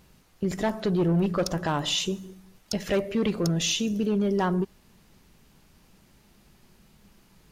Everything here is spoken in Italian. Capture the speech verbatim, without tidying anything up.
Il tratto di Rumiko Takahashi è fra i più riconoscibili nell'ambito